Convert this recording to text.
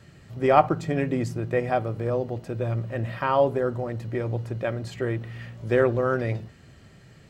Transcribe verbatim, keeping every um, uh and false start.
The opportunities that they have available to them and how they're going to be able to demonstrate their learning.